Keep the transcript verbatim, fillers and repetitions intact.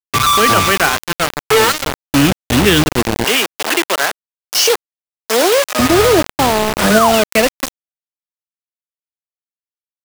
போயிட்டா போயிட்டா எங்க இருந்து எப்படி போற